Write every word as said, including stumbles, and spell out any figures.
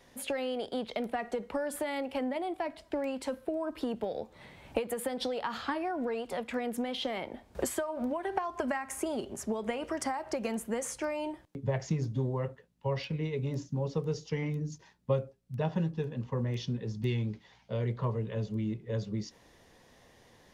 strain, each infected person can then infect three to four people. It's essentially a higher rate of transmission. So what about the vaccines? Will they protect against this strain? Vaccines do work partially against most of the strains, but definitive information is being uh, recovered as we as we